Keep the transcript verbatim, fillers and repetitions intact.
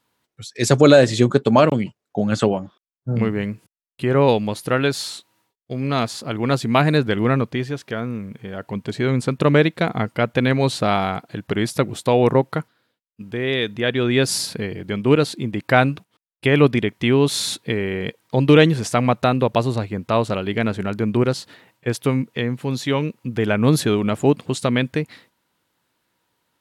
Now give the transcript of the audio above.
pues esa fue la decisión que tomaron y con eso van. Muy bien. Quiero mostrarles unas, algunas imágenes de algunas noticias que han eh, acontecido en Centroamérica. Acá tenemos al periodista Gustavo Roca de Diario diez eh, de Honduras indicando que los directivos eh, hondureños están matando a pasos agigantados a la Liga Nacional de Honduras. Esto en, en función del anuncio de UNAFUT, justamente